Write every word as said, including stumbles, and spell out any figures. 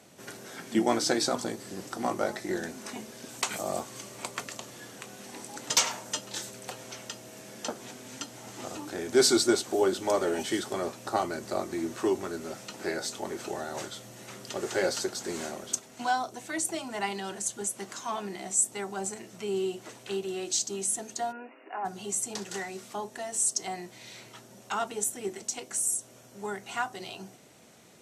Do you want to say something? Come on back here. Uh, okay, this is this boy's mother, and she's going to comment on the improvement in the past twenty-four hours, or the past sixteen hours. Well, the first thing that I noticed was the calmness. There wasn't the A D H D symptoms. Um, he seemed very focused, and obviously the tics weren't happening.